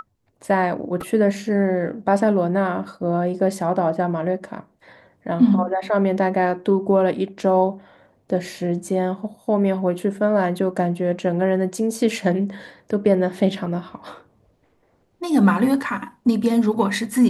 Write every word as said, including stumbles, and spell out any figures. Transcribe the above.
在我去的是巴塞罗那和一个小岛叫马略卡，然后嗯在上面大概度过了一周的时间，后后面回去芬兰就感觉整个人的精气神都变得非常的好。那个马略卡那边，如果是自己